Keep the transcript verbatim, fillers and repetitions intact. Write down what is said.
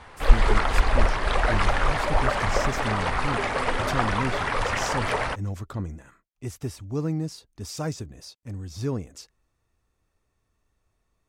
And the obstacles consistently repeated, determination is essential in overcoming them. It's this willingness, decisiveness, and resilience